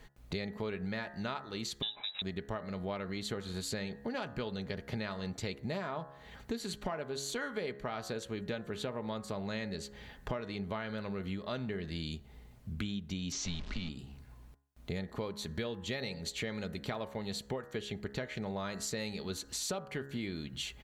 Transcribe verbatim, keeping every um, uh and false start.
Dan quoted Matt Notley, the Department of Water Resources, as saying, "We're not building a canal intake now. This is part of a survey process we've done for several months on land as part of the environmental review under the B D C P." Dan quotes Bill Jennings, chairman of the California Sport Fishing Protection Alliance, saying it was subterfuge